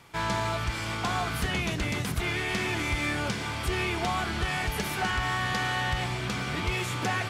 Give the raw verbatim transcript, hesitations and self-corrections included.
All I'm saying is, do you, do you wanna learn to fly? Then you should pack